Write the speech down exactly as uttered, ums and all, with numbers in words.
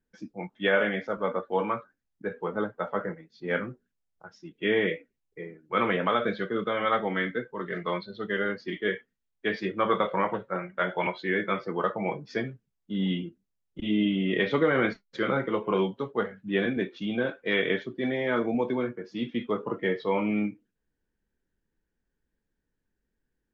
si confiar en esa plataforma después de la estafa que me hicieron. Así que, eh, bueno, me llama la atención que tú también me la comentes, porque entonces eso quiere decir que, que sí es una plataforma pues tan, tan conocida y tan segura como dicen. Y, y eso que me mencionas de que los productos pues vienen de China, eh, ¿eso tiene algún motivo en específico? ¿Es porque son